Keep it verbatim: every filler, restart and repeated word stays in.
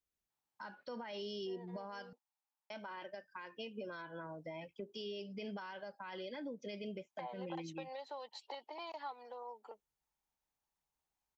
अब तो भाई बहुत है, बाहर का खा के बीमार ना हो जाए, क्योंकि एक दिन बाहर का खा लिया ना, दूसरे दिन बिस्तर पे पहले मिलेंगे। बचपन में सोचते थे हम लोग